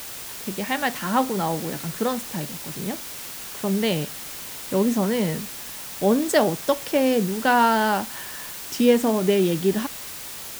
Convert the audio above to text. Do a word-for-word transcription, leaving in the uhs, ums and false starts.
되게 할 말 다 하고 나오고 약간 그런 스타일이었거든요. 그런데 여기서는 언제 어떻게 누가 뒤에서 내 얘기를 하